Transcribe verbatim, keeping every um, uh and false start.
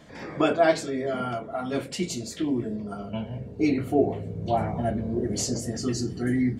But actually, uh, I left teaching school in uh, mm-hmm. eighty-four. Wow. And I've been ever since then. So it's thirty,